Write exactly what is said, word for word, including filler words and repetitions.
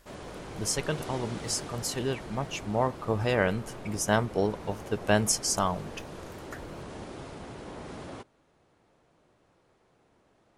The second album is considered a much more coherent example of the band's sound.